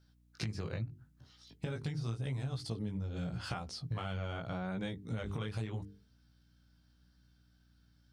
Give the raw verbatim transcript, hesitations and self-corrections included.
Klinkt heel eng. Ja, dat klinkt altijd eng hè, als het wat minder uh, gaat. Ja. Maar uh, uh, nee, uh, collega Jeroen